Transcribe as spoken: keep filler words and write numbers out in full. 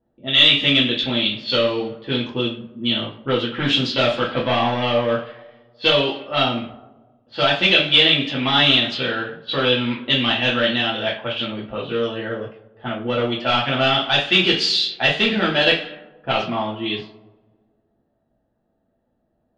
and anything in between. So to include, you know, Rosicrucian stuff or Kabbalah, or so. Um, so I think I'm getting to my answer sort of in, in my head right now to that question that we posed earlier, like kind of what are we talking about? I think it's I think Hermetic cosmology is